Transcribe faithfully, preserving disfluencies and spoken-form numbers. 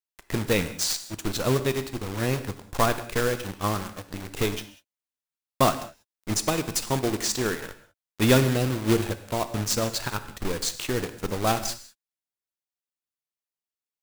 conveyance, which was elevated to the rank of a private carriage and honor at the occasion. But, in spite of its humble exterior, the young men would have thought themselves happy to have secured it for the last